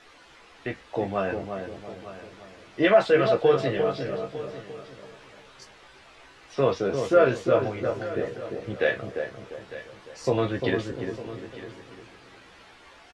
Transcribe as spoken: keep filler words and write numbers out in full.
結構前。いました、いました、高知にいました。そうですね、スアレスはもういなくて、みたいな。その時期です。